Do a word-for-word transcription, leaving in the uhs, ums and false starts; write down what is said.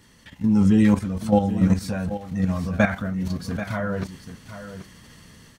in the video for the fall, like I said, you know, the background music said Pirates.